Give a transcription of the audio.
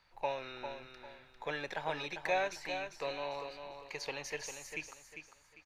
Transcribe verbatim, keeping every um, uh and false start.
con, con letras oníricas y tonos que suelen ser